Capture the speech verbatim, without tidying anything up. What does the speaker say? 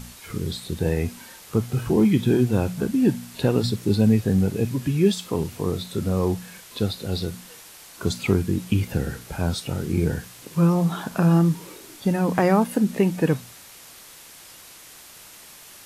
for us today. But before you do that, maybe you'd tell us if there's anything that it would be useful for us to know just as it goes through the ether past our ear. Well, um, you know, I often think that a